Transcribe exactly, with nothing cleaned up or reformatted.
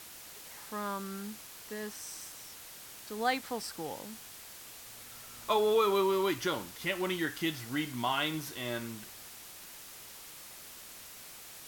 from this delightful school. Oh, wait, wait, wait, wait, Joan. Can't one of your kids read minds and...